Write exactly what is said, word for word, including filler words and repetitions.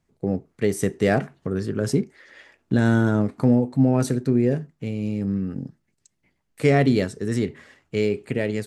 como presetear, por decirlo así, la, cómo, cómo va a ser tu vida, em, ¿qué harías? Es decir, eh, ¿crearías